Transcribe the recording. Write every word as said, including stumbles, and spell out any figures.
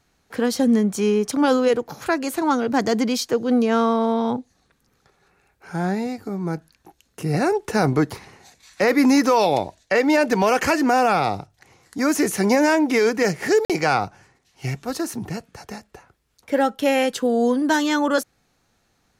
그러셨는지 정말 의외로 쿨하게 상황을 받아들이시더군요. 아이고 뭐 걔한테 뭐 애비 니도 애미한테 뭐라 하지 마라. 요새 성형한 게 어디 흠이가 예뻐졌으면 됐다 됐다. 그렇게 좋은 방향으로